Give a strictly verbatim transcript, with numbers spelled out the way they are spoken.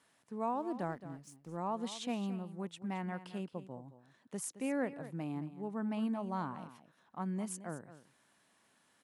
Through all the darkness, through all the shame of which men are capable, the spirit of man will remain alive on this earth.